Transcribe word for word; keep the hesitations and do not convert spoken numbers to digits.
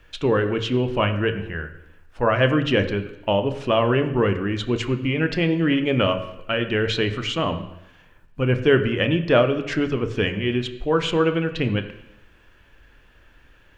story which you will find written here. For I have rejected all the flowery embroideries which would be entertaining reading enough, I dare say, for some. But if there be any doubt of the truth of a thing, it is poor sort of entertainment